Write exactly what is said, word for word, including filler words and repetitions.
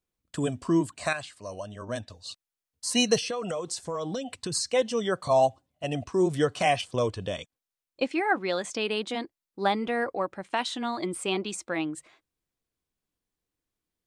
to improve cash flow on your rentals. See the show notes for a link to schedule your call and improve your cash flow today. If you're a real estate agent, lender, or professional in Sandy Springs,